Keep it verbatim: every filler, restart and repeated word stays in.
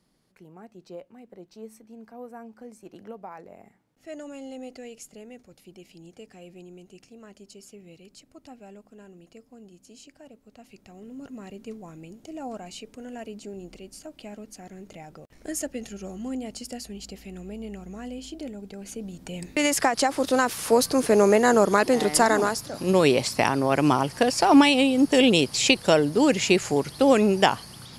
climatice, mai precis din cauza încălzirii globale. Fenomenele meteo extreme pot fi definite ca evenimente climatice severe ce pot avea loc în anumite condiții și care pot afecta un număr mare de oameni, de la orașe până la regiuni întregi sau chiar o țară întreagă. Însă pentru români acestea sunt niște fenomene normale și deloc deosebite. Credeți că acea furtună a fost un fenomen anormal pentru țara noastră? Nu este anormal, că s-au mai întâlnit și călduri și furtuni, da.